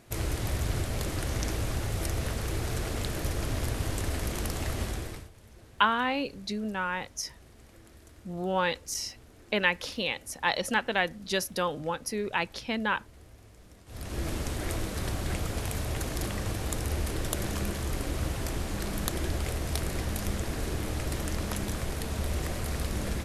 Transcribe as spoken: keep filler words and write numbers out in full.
I do not want, and I can't. I, it's not that I just don't want to. I cannot.